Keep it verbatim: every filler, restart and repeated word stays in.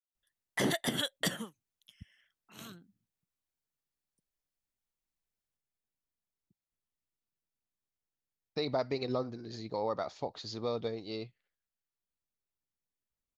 Thing about being in London is you got to worry about foxes as well, don't you?